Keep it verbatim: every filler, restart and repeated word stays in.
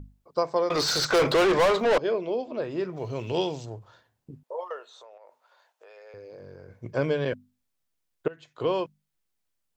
Eu tava falando desses cantores, vários morreu novo, né? Ele morreu novo. Orson, é, Eminem, Kurt Cobain.